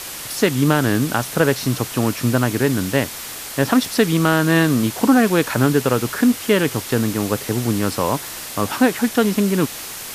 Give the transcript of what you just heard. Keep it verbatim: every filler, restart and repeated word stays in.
삼십 세 미만은 아스트라 백신 접종을 중단하기로 했는데 삼십 세 미만은 이 코로나십구에 감염되더라도 큰 피해를 겪지 않는 경우가 대부분이어서 혈전이 생기는